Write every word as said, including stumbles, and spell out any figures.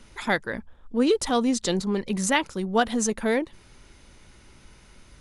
Parker, will you tell these gentlemen exactly what has occurred?